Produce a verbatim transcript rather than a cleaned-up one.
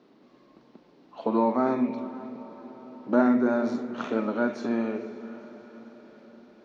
خداوند بعد از خلقت